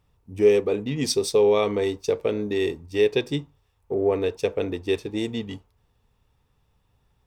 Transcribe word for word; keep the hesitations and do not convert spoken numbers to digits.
joyeɓal ɗiɗi so sowamai capanɗe jeetati wona capanɗe jeetati e ɗiɗi.